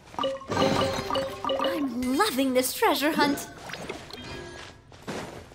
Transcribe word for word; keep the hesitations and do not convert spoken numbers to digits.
I'm loving this treasure hunt.